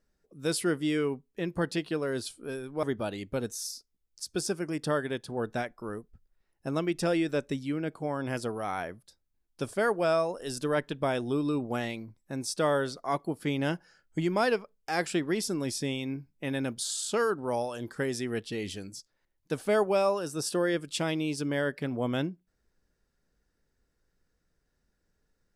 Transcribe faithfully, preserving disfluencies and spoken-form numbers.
This review in particular is uh, well, everybody, but it's specifically targeted toward that group. And let me tell you that the unicorn has arrived. The Farewell is directed by Lulu Wang and stars Awkwafina, who you might have actually recently seen in an absurd role in Crazy Rich Asians. The Farewell is the story of a Chinese-American woman